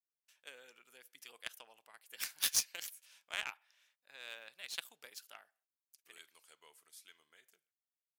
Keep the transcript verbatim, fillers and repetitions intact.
Uh, dat heeft Pieter ook echt al wel een paar keer tegen me gezegd. Maar ja, uh, nee, ze zijn goed bezig daar. Wil je het nog hebben over een slimme meter?